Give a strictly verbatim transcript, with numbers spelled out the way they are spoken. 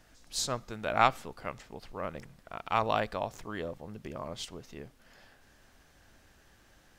something that I feel comfortable with running. I, I like all three of them, to be honest with you.